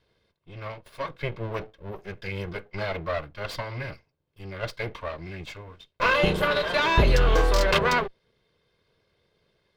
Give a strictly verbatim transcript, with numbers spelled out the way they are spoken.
You know, fuck people with, if they ain't mad about it. That's on them. You know, that's their problem, it ain't yours. I ain't trying to die young, so I gotta ride.